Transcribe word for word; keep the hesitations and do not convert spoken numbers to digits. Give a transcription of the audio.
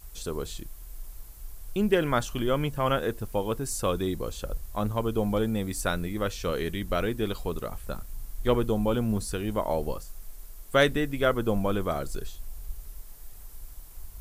داشته باشید. این دل مشغولی‌ها می‌تواند اتفاقات ساده‌ای باشد. آنها به دنبال نویسندگی و شاعری برای دل خود رفتن، یا به دنبال موسیقی و آواز، و عده دیگر به دنبال ورزش.